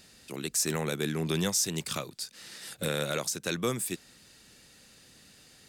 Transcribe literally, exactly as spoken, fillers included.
sur l'excellent label londonien Scenic Route. Euh, alors cet album fait